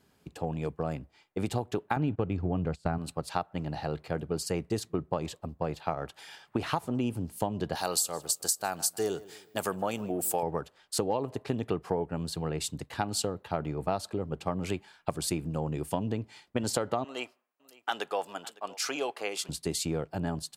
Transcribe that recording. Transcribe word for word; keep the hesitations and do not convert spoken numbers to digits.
Tony O'Brien. If you talk to anybody who understands what's happening in healthcare, they will say this will bite and bite hard. We haven't even funded the health service to stand still, never mind move forward. So all of the clinical programmes in relation to cancer, cardiovascular, maternity have received no new funding. Minister Donnelly and the government on three occasions this year announced